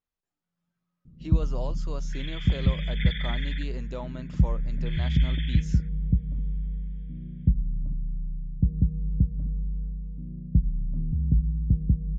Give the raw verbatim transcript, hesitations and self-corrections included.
He was also a senior fellow at the Carnegie Endowment for International Peace.